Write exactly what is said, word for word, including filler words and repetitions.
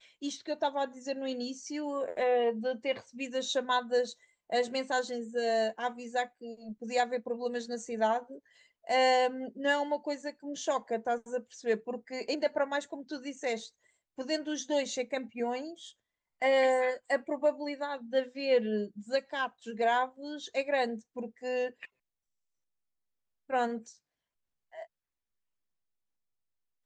isto que eu estava a dizer no início, uh, de ter recebido as chamadas, as mensagens a, a avisar que podia haver problemas na cidade, um, não é uma coisa que me choca, estás a perceber? Porque, ainda para mais, como tu disseste, podendo os dois ser campeões, uh, a probabilidade de haver desacatos graves é grande, porque, pronto.